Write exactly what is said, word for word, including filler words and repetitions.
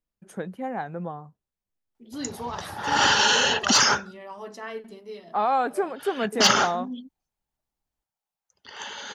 纯天然的吗？你自己做啊，就是比如说用软豆泥，然后加一点点哦，这么这么健康。